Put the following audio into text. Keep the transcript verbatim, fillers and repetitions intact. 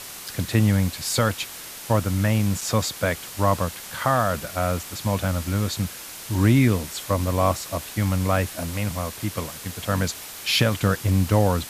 It's continuing to search for the main suspect, Robert Card, as the small town of Lewiston reels from the loss of human life. And meanwhile, people, I think the term is, shelter indoors